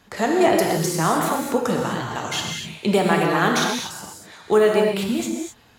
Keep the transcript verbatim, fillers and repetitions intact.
Können wir also dem Sound von Buckelwalen lauschen, in der Magellanstraße oder dem Knistern